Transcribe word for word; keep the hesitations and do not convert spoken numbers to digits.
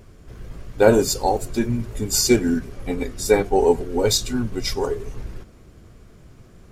That is often considered an example of Western betrayal.